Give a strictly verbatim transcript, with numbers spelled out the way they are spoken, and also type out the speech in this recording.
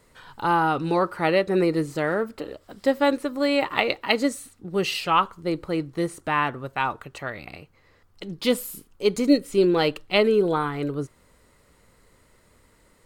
uh, more credit than they deserved defensively. I, I just was shocked they played this bad without Couturier. Just, it didn't seem like any line was